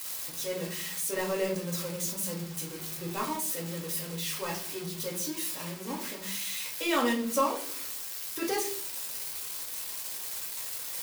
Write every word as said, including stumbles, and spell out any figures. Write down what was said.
Cela relève de notre responsabilité de parents, c'est-à-dire de faire des choix éducatifs, par exemple. Et en même temps, peut-être